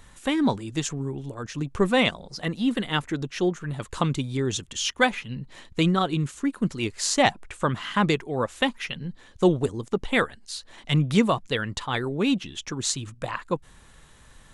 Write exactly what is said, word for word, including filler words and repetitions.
family, this rule largely prevails, and even after the children have come to years of discretion, they not infrequently accept, from habit or affection, the will of the parents, and give up their entire wages to receive back a